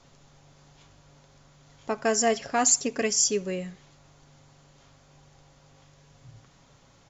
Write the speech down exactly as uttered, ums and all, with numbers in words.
показать хаски красивые